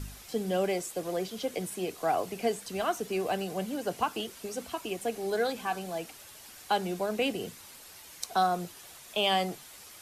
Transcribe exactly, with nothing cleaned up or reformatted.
to notice the relationship and see it grow. Because to be honest with you, I mean, when he was a puppy, he was a puppy. It's like literally having like a newborn baby. Um, and